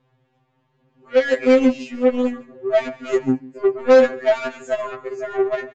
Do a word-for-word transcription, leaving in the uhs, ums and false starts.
Where is your weapon? The word of God is always our weapon.